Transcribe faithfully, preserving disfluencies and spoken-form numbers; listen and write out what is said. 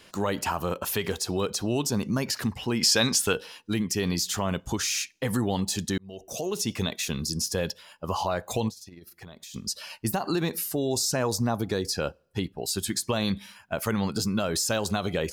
great to have a, a figure to work towards. And it makes complete sense that LinkedIn is trying to push everyone to do more quality connections instead of a higher quantity of connections. Is that limit for Sales Navigator people? So to explain, uh, for anyone that doesn't know, Sales Navigator